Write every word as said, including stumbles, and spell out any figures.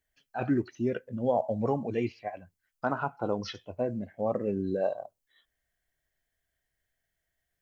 قابله كتير ان هو عمرهم قليل فعلا. فانا حتى لو مش هستفاد من حوار